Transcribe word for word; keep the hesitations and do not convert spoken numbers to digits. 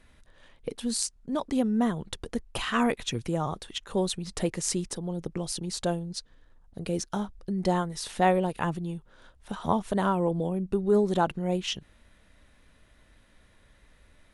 It was not the amount, but the character of the art which caused me to take a seat on one of the blossomy stones, and gaze up and down this fairy-like avenue for half an hour or more in bewildered admiration.